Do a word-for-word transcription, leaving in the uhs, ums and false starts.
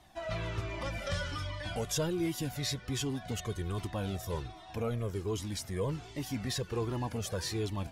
Ο Τσάλι έχει αφήσει πίσω του το σκοτεινό του παρελθόν. Πρώην οδηγός ληστειών, έχει μπει σε πρόγραμμα προστασίας μαρτύρων.